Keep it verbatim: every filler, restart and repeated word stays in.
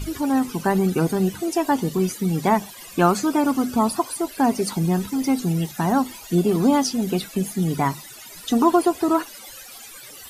터널 구간은 여전히 통제가 되고 있습니다. 여수대로부터 석수까지 전면 통제 중이니까요. 미리 우회하시는 게 좋겠습니다. 중부고속도로